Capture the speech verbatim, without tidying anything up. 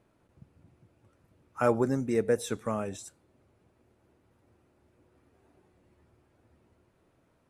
I wouldn't be a bit surprised.